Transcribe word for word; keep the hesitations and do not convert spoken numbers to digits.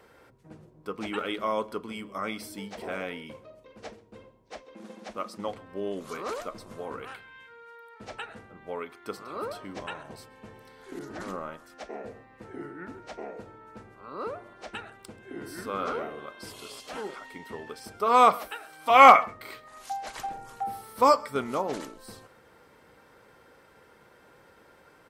W A R W I C K. That's not Warwick, that's Warwick. And Warwick doesn't have two R's. Alright. So, let's just keep hacking through all this stuff! Fuck! Fuck the gnolls!